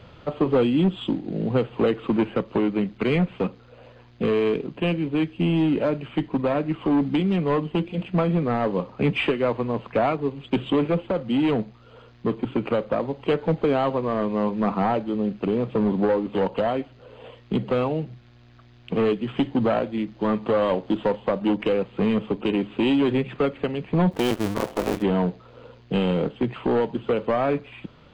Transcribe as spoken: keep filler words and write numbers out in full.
Graças a isso, um reflexo desse apoio da imprensa, é, eu tenho a dizer que a dificuldade foi bem menor do que a gente imaginava. A gente chegava nas casas, as pessoas já sabiam do que se tratava, porque acompanhava na, na, na rádio, na imprensa, nos blogs locais. Então, é, dificuldade quanto ao pessoal saber o que era censo, o ter receio, a gente praticamente não teve na nossa região. É, se a gente for observar,